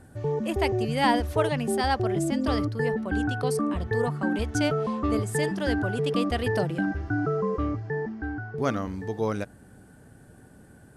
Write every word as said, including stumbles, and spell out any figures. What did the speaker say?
Esta actividad fue organizada por el Centro de Estudios Políticos Arturo Jaureche del Centro de Política y Territorio. Bueno, un poco la